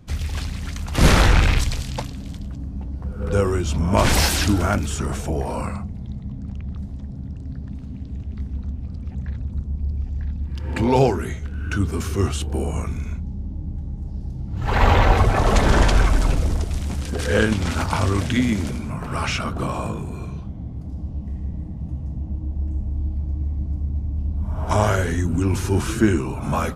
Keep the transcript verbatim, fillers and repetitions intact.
There is much to answer for. Glory to the Firstborn. En Arudin Rashagal. I will fulfill my